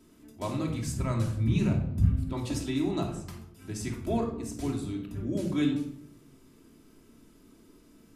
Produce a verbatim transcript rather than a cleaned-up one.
Во многих странах мира, в том числе и у нас, до сих пор используют уголь,